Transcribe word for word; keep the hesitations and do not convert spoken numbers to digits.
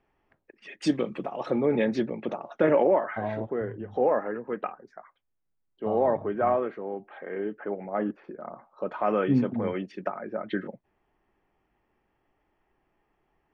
也基本不打了，很多年基本不打了，但是偶尔还是会，哦、偶尔还是会打一下，就偶尔回家的时候陪、哦、陪我妈一起啊，和她的一些朋友一起打一下、嗯、这种。